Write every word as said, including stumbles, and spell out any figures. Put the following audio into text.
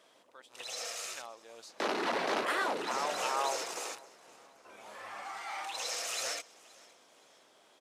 Person hitting it. You know how it goes. Ow! Ow, ow.